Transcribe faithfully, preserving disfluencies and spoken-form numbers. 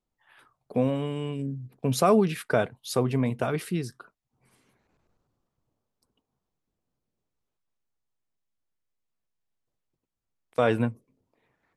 Com, com saúde, cara. Saúde mental e física. Faz, né?